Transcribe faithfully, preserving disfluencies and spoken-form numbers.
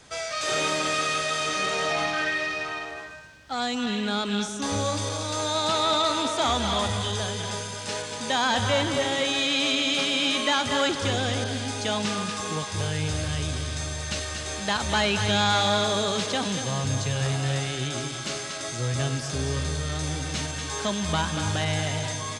Anh nằm xuống sau một lần đã đến đây, đã vui chơi trong cuộc đời này, đã bay cao trong vòng trời này, rồi nằm xuống không bạn bè